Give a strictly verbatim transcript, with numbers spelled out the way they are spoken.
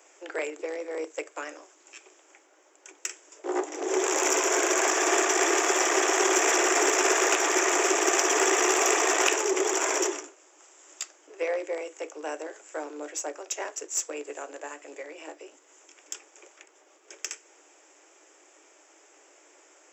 grade, very, very thick vinyl. Very, very thick leather from Motorcycle Chaps. It's suede on the back and very heavy.